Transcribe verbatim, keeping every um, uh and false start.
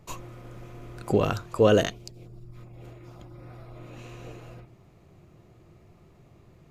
กลัวกลัวแหละ